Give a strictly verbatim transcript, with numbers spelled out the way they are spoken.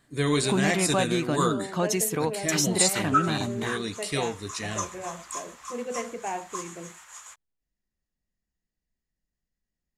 고뇌를 구하기 이거는 거짓으로 자신들의 사랑을 말한다.